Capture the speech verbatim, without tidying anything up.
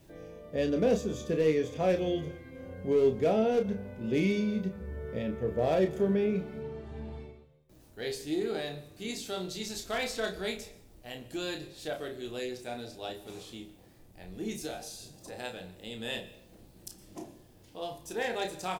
And the message today is titled, Will God Lead and Provide for Me? Grace to you and peace from Jesus Christ, our great and good shepherd who lays down his life for the sheep and leads us to heaven. Amen. Well, today I'd like to talk